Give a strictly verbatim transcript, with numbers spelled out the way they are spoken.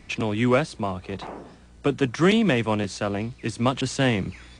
U S market, but the dream Avon is selling is much the same.